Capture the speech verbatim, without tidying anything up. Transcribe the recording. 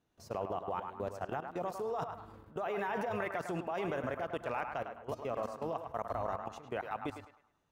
sallallahu alaihi wasallam, ya Rasulullah, doain aja mereka, sumpahin mereka tuh celaka. Ya Allah, ya Rasulullah, para-para orang musyrik habis